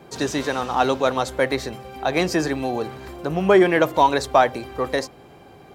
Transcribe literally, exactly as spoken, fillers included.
Decision on Alok Verma's petition against his removal, the Mumbai unit of Congress party protests